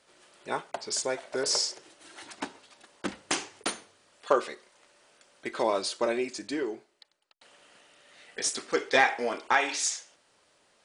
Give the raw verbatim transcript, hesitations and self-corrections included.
Yeah, just like this. Perfect. Because what I need to do is to put that on ice